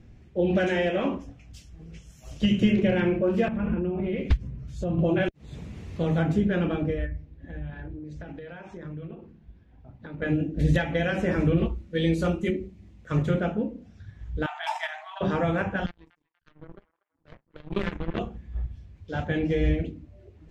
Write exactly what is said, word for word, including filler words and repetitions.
umpana elo kikin kerang konja pan anu e sempurna kontansi pen bangke Mister Deras yang dulu yang pen Rizak Deras yang dulu Williamson tim hamco tapu lapen ke aku harogat tal dulu lapen ke